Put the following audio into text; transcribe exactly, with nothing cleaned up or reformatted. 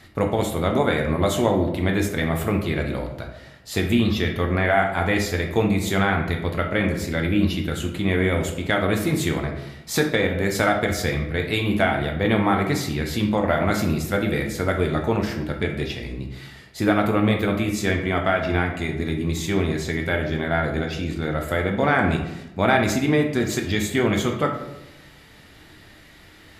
proposto dal governo, la sua ultima ed estrema frontiera di lotta. Se vince tornerà ad essere condizionante e potrà prendersi la rivincita su chi ne aveva auspicato l'estinzione, se perde sarà per sempre e in Italia, bene o male che sia, si imporrà una sinistra diversa da quella conosciuta per decenni. Si dà naturalmente notizia in prima pagina anche delle dimissioni del segretario generale della C I S L Raffaele Bonanni. Bonanni si dimette, gestione sotto